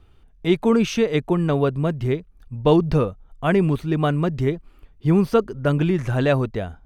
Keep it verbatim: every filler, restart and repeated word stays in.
एकोणीसशे एकोणनव्वद मध्ये बौद्ध आणि मुस्लिमांमध्ये हिंसक दंगली झाल्या होत्या.